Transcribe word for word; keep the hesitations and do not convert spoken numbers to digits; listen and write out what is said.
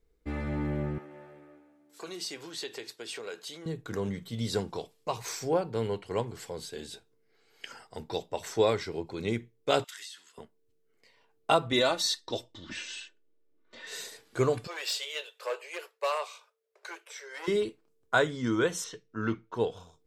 Connaissez-vous cette expression latine que l'on utilise encore parfois dans notre langue française? Encore parfois, je reconnais, pas très souvent. Habeas corpus, que l'on peut essayer de traduire par « que tu es, A I E S, le corps ».